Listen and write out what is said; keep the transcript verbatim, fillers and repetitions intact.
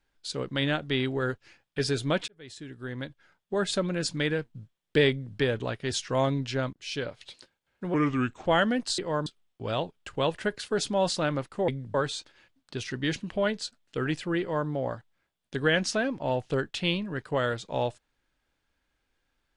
So it may not be where is as much of a suit agreement where someone has made a big bid, like a strong jump shift. And what are the requirements? Or well, twelve tricks for a small slam, of course. Distribution points, thirty-three or more. The Grand Slam, all thirteen, requires all